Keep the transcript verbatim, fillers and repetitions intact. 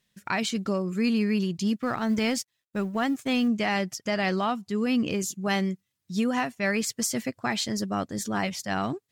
I should go really, really deeper on this. But one thing that, that I love doing is when you have very specific questions about this lifestyle,